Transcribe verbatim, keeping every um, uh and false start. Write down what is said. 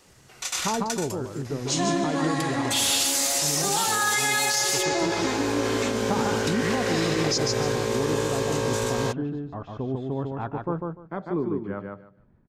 Tidepolar is a rehydrated Our sole source aquifer? Absolutely, Jeff.